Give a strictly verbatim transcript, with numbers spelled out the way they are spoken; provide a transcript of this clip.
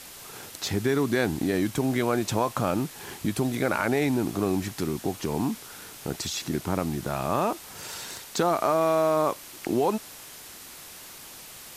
제대로 된 예, 유통기간이 정확한 유통기간 안에 있는 그런 음식들을 꼭 좀 어, 드시길 바랍니다. 자, 아, 원